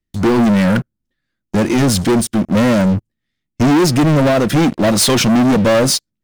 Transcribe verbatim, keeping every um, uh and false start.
billionaire that is Vince McMahon, he is getting a lot of heat, a lot of social media buzz.